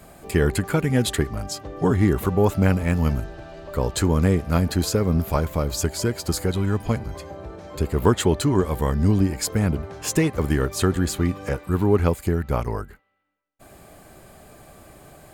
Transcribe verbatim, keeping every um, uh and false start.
Care to cutting-edge treatments. We're here for both men and women. Call two one eight, nine two seven, five five six six to schedule your appointment. Take a virtual tour of our newly expanded, state-of-the-art surgery suite at riverwood healthcare dot org.